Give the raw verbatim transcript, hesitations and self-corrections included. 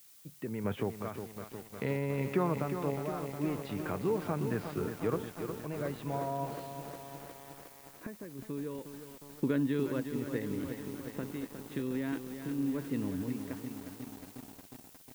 行ってみましょうか。えー、今日の担当は植地和夫さんです。よろしくお願いします。開催部数曜不願中わちにせみさち昼夜わちのむいか